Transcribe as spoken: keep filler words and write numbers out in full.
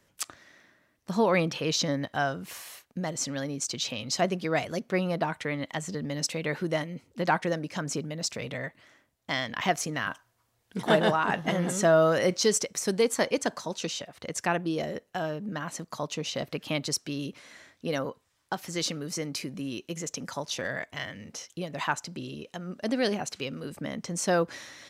the whole orientation of medicine really needs to change. So I think you're right. Like bringing a doctor in as an administrator who then, the doctor then becomes the administrator. And I have seen that quite a lot. And so it's just, so it's a, it's a culture shift. It's got to be a, a massive culture shift. It can't just be, you know, a physician moves into the existing culture and, you know, there has to be, a, there really has to be a movement. And so